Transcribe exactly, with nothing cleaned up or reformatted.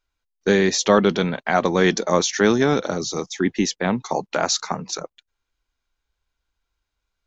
They started in Adelaide, Australia as a three-piece band called Das Concept.